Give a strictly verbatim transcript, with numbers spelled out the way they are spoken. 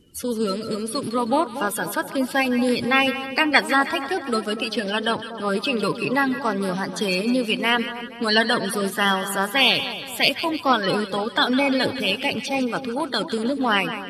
Xu hướng ứng dụng robot vào sản xuất kinh doanh như hiện nay đang đặt ra thách thức đối với thị trường lao động với trình độ kỹ năng còn nhiều hạn chế như Việt Nam. Nguồn lao động dồi dào, giá rẻ sẽ không còn là yếu tố tạo nên lợi thế cạnh tranh và thu hút đầu tư nước ngoài.